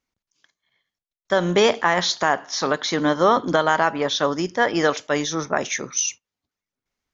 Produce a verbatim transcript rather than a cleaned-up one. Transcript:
També ha estat seleccionador de l'Aràbia Saudita i dels Països Baixos.